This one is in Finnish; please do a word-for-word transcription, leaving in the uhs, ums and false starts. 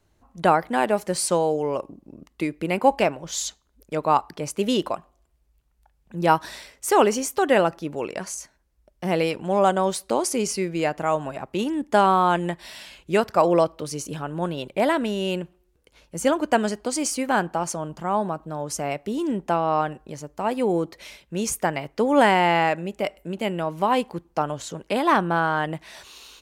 Dark Night of the Soul-tyyppinen kokemus, joka kesti viikon. Ja se oli siis todella kivulias. Eli mulla nousi tosi syviä traumoja pintaan, jotka ulottu siis ihan moniin elämiin. Ja silloin kun tämmöiset tosi syvän tason traumat nousee pintaan ja sä tajuut, mistä ne tulee, miten, miten ne on vaikuttanut sun elämään,